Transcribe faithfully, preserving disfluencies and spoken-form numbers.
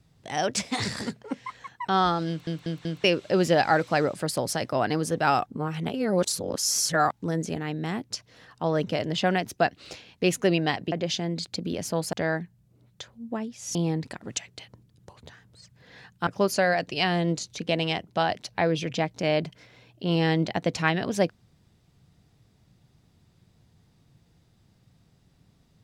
about. um, it, it was an article I wrote for SoulCycle, and it was about Lindsay and I met. I'll link it in the show notes. But basically, we met, auditioned to be a soul sister twice, and got rejected both times. Uh, closer at the end to getting it, but I was rejected. And at the time, it was like